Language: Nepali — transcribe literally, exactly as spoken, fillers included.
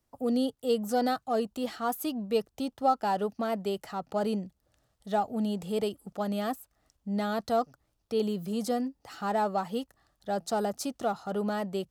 उनी एकजना ऐतिहासिक व्यक्तित्वका रूपमा देखा परिन् र उनी धेरै उपन्यास, नाटक, टेलिभिजन धारावाहिक र चलचित्रहरूमा देखा